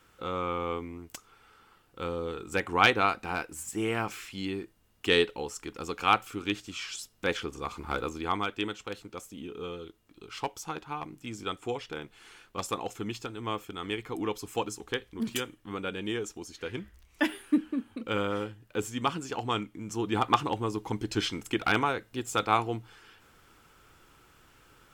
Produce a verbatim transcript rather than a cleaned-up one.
ähm, äh, Zack Ryder da sehr viel Geld ausgibt. Also gerade für richtig Special-Sachen halt. Also die haben halt dementsprechend, dass die äh, Shops halt haben, die sie dann vorstellen, was dann auch für mich dann immer für einen Amerika-Urlaub sofort ist, okay, notieren, wenn man da in der Nähe ist, muss ich da hin. äh, also die machen sich auch mal so, die machen auch mal so Competition. Es geht einmal, geht es da darum,